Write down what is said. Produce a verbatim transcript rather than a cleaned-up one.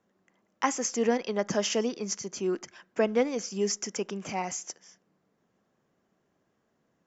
As a student in a tertiary institute, Brandon is used to taking tests.